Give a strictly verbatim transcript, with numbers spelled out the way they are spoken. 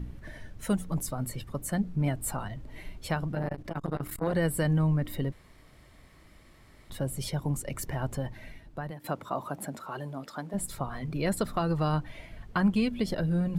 fünfundzwanzig Prozent mehr zahlen. Ich habe darüber vor der Sendung mit Philipp, Versicherungsexperte bei der Verbraucherzentrale Nordrhein-Westfalen. Die erste Frage war, angeblich erhöhen